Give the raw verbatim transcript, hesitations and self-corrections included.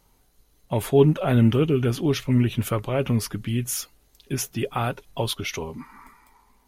Auf rund einem Drittel des ursprünglichen Verbreitungsgebiets ist die Art ausgestorben.